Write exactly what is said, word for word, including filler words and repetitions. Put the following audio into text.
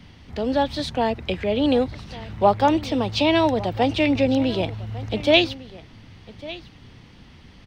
thumbs up, subscribe if you're already new. Welcome to my channel where the adventure and journey begin. In today's